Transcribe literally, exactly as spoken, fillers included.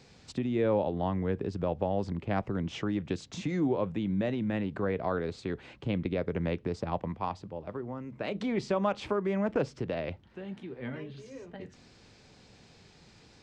studio, along with Isabel Valls and Catherine Shreve, just two of the many, many great artists who came together to make this album possible. Everyone, thank you so much for being with us today. Thank you, Aaron. Thank you. It's